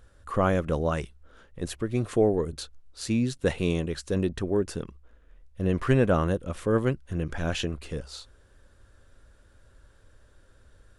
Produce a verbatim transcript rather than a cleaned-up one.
cry of delight, and springing forwards, seized the hand extended towards him, and imprinted on it a fervent and impassioned kiss.